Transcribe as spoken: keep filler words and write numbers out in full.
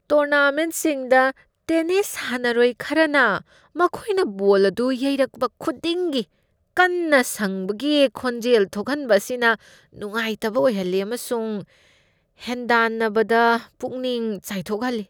ꯇꯣꯔꯅꯥꯃꯦꯟꯠꯁꯤꯡꯗ tennis ꯁꯥꯟꯅꯔꯣꯏ ꯈꯔꯅ ꯃꯈꯣꯏꯅ ꯕꯣꯜ ꯑꯗꯨ ꯌꯩꯔꯛꯄ ꯈꯨꯗꯤꯡꯒꯤ ꯀꯟꯅ ꯁꯪꯕꯒꯤ ꯈꯣꯟꯖꯦꯜ ꯊꯣꯛꯍꯟꯕ ꯑꯁꯤꯅ ꯅꯨꯡꯉꯥꯏꯇꯕ ꯑꯣꯏꯍꯜꯂꯤ ꯑꯃꯁꯨꯡ ꯍꯦꯟꯗꯥꯟꯅꯕꯗ ꯄꯨꯛꯅꯤꯡ ꯆꯥꯏꯊꯣꯛꯍꯜꯂꯤ ꯫